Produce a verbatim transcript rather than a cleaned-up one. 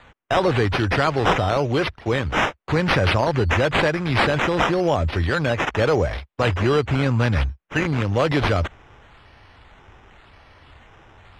Elevate your travel style with Quince. Quince has all the jet-setting essentials you'll want for your next getaway, like European linen, premium luggage up.